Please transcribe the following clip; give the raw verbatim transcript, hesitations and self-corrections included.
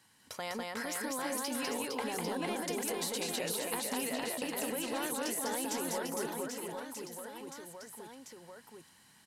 Plan, Plan personalized to you and unlimited distance changes as needed. It's a way designed to work with.